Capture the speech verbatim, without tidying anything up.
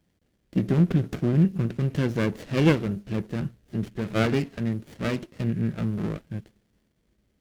Die dunkelgrünen und unterseits helleren Blätter sind spiralig an den Zweigenden angeordnet.